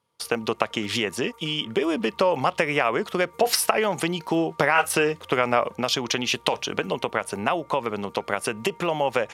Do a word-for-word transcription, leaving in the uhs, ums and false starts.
dostęp do takiej wiedzy i byłyby to materiały, które powstają w wyniku pracy, która na naszej uczelni się toczy. Będą to prace naukowe, będą to prace dyplomowe,